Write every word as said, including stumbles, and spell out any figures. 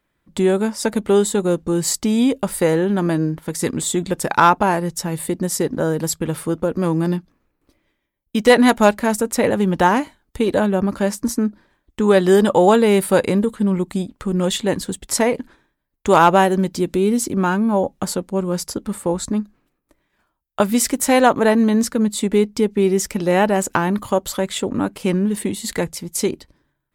dyrker, så kan blodsukkeret både stige og falde, når man for eksempel cykler til arbejde, tager i fitnesscenteret eller spiller fodbold med ungerne. I den her podcast, der taler vi med dig, Peter Lommer Christensen. Du er ledende overlæge for endokrinologi på Nordsjællands Hospital. Du har arbejdet med diabetes i mange år, og så bruger du også tid på forskning. Og vi skal tale om, hvordan mennesker med type et diabetes kan lære deres egen kropsreaktioner at kende ved fysisk aktivitet.